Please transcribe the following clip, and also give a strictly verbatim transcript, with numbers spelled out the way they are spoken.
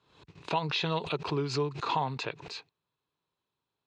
Functional occlusal contact.